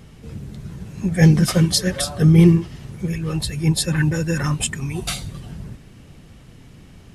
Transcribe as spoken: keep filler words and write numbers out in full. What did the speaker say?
When the sun sets, the men will once again surrender their arms to me.